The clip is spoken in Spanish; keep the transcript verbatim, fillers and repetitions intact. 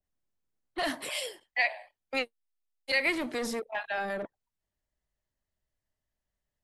Mira que yo pienso igual, la verdad.